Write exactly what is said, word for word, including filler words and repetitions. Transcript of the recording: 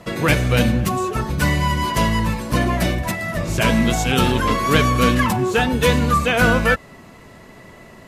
Griffins, send the silver griffins, send in the silver